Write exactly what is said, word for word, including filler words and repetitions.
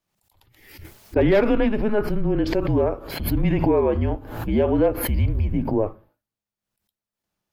Gallardonek defendatzen duen estatua, zuzenbidekoa baino, gehiago da zirinbidekoa.